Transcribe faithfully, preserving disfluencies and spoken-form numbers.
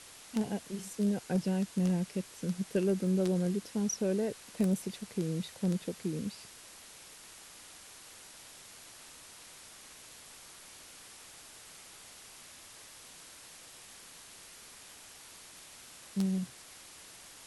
Aa, ismini acayip merak ettim. Hatırladığında bana lütfen söyle. Teması çok iyiymiş, konu çok iyiymiş. Evet.